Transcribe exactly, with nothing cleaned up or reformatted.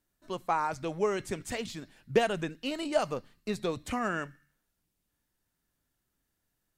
Simplifies the word temptation better than any other is the term